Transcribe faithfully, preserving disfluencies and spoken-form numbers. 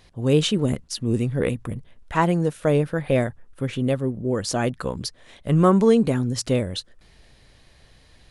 Away she went, smoothing her apron, patting the fray of her hair, for she never wore side combs, and mumbling down the stairs.